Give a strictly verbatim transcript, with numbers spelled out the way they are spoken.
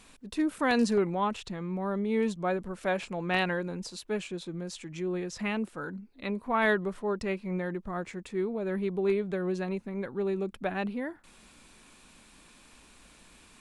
The two friends who had watched him, more amused by the professional manner than suspicious of Mister Julius Handford, inquired before taking their departure too whether he believed there was anything that really looked bad here.